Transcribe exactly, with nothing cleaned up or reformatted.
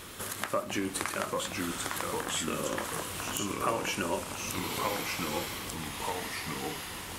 Fat duty tax. Fat duty tax. So, some pouch notes. Some pouch notes. Some pouch notes.